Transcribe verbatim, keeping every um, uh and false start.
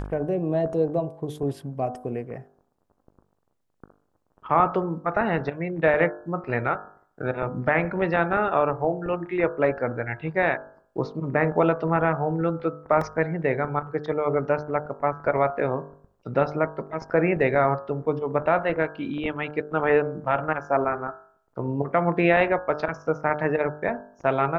कर दे, मैं तो एकदम खुश हूँ इस बात को लेके। हाँ, तुम पता है जमीन डायरेक्ट मत लेना। बैंक में जाना और होम लोन के लिए अप्लाई कर देना, ठीक है। उसमें बैंक वाला तुम्हारा होम लोन तो पास कर ही देगा। मान के चलो अगर दस लाख का पास करवाते हो तो दस लाख तो पास कर ही देगा, और तुमको जो बता देगा कि ईएमआई कितना भाई भरना है सालाना। तो मोटा मोटी आएगा पचास से साठ हजार रुपया सालाना